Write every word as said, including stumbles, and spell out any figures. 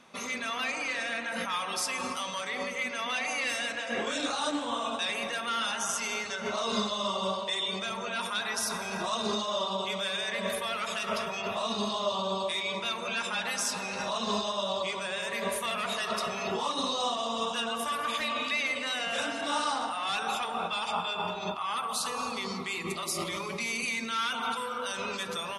هنا ويانا عروس القمر هنا ويانا والانوار ايده مع الزينه الله المولى حارسهم الله يبارك فرحتهم الله المولى حارسهم الله يبارك فرحتهم والله ده الفرح الليله جنة على الحب احبابهم عروس من بيت اصلي ودين على القران متربي